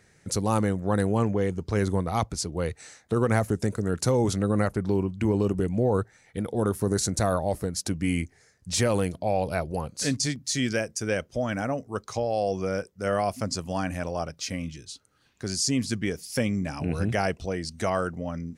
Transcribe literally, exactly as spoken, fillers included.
It's a lineman running one way, the play is going the opposite way. They're going to have to think on their toes, and they're going to have to do a little bit more in order for this entire offense to be gelling all at once. And to, to that to that point, I don't recall that their offensive line had a lot of changes, because it seems to be a thing now mm-hmm. where a guy plays guard one